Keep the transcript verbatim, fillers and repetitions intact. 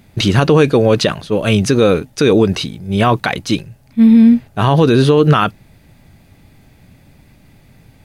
题，他都会跟我讲说，哎、欸，你这个这个问题你要改进，嗯哼，然后或者是说哪